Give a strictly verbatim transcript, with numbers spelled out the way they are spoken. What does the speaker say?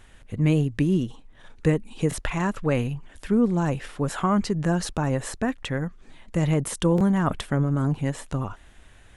It may be that his pathway through life was haunted thus by a specter that had stolen out from among his thoughts.